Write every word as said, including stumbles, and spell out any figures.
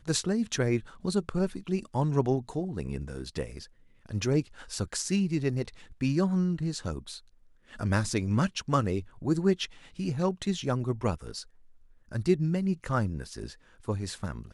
The slave trade was a perfectly honorable calling in those days, and Drake succeeded in it beyond his hopes, amassing much money with which he helped his younger brothers, and did many kindnesses for his family.